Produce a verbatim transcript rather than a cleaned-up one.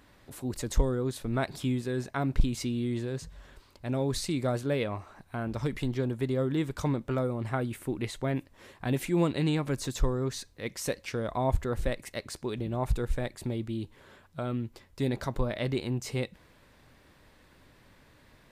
full tutorials for Mac users and P C users, and I will see you guys later. And I hope you enjoyed the video. Leave a comment below on how you thought this went, and if you want any other tutorials, etc., After Effects, exported in After Effects, maybe um, doing a couple of editing tips.